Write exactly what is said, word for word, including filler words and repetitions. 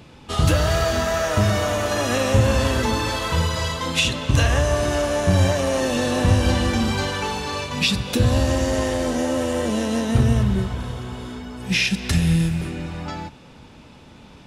Je t'aime, je t'aime, je t'aime.